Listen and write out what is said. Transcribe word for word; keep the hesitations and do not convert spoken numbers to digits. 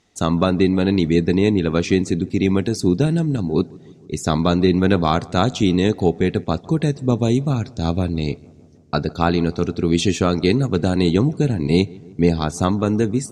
සම්බන්ධයෙන් වන නිවේදනය නිල වශයෙන් සිදු කිරීමට සූදානම් නමුත් ඒ සම්බන්ධයෙන් වන වාර්තා චීනය කෝපයට පත්කොට ඇති බවයි වාර්තා වන්නේ. අද කාලීන තොරතුරු විශේෂාංගයෙන් අවධානය යොමු කරන්නේ මේ හා සම්බන්ධ විස්තර